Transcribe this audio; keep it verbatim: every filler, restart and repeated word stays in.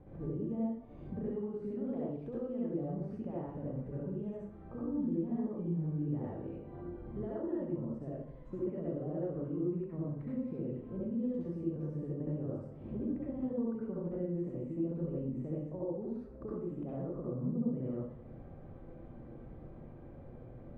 Leguía revolucionó la historia de la música hasta nuestros días con un legado inolvidable. La obra de Mozart fue catalogada por Ludwig von Köchel en mil ochocientos sesenta y dos, en un catálogo que comprende seiscientos veintiséis opus codificados con un número.